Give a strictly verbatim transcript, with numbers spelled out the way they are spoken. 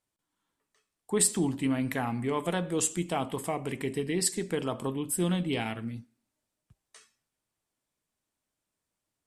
Quest'ultima in cambio avrebbe ospitato fabbriche tedesche per la produzione di armi.